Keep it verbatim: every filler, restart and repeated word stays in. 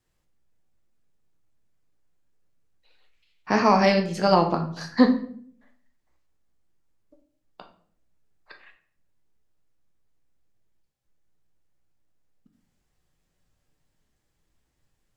还好还有你这个老板。